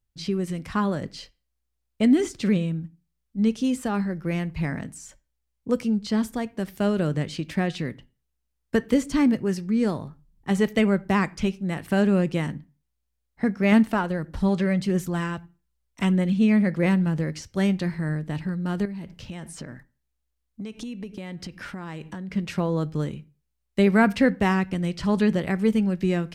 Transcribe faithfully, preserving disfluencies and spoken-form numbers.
She was in college. In this dream, Nikki saw her grandparents, looking just like the photo that she treasured. But this time it was real, as if they were back taking that photo again. Her grandfather pulled her into his lap, and then he and her grandmother explained to her that her mother had cancer. Nikki began to cry uncontrollably. They rubbed her back and they told her that everything would be okay.